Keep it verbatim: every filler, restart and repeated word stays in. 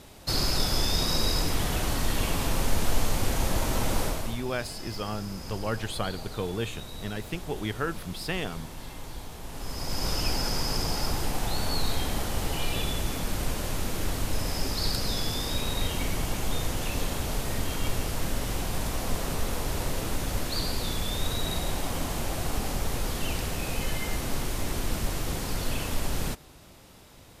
The U S is on the larger side of the coalition. And I think what we heard from Sam